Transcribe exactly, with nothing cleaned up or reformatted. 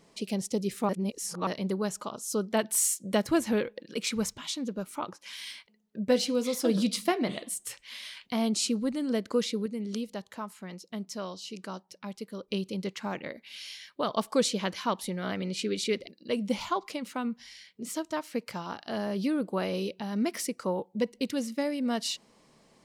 she can study frogs in the West Coast. So that's that was her, like she was passionate about frogs. But she was also a huge feminist. And she wouldn't let go, she wouldn't leave that conference until she got Article eight in the Charter. Well, of course, she had helps, you know. I mean, she would, she would like the help came from South Africa, uh, Uruguay, uh, Mexico, but it was very much